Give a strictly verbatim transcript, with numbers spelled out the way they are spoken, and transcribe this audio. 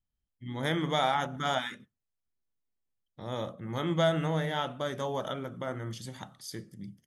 المهم بقى قعد بقى. اه المهم بقى ان هو ايه، قعد بقى يدور، قال لك بقى انا مش هسيب حق الست دي.